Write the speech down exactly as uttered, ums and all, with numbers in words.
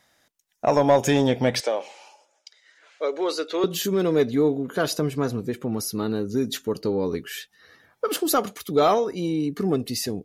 Alô maltinha, como é que estão? Ora, boas a todos, o meu nome é Diogo, cá estamos mais uma vez para uma semana de desportaólicos. Vamos começar por Portugal e por uma notícia